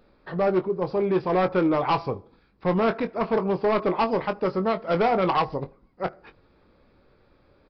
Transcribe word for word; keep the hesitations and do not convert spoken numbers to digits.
أحبابي كنت أصلي صلاة العصر، فما كنت أفرغ من صلاة العصر حتى سمعت أذان العصر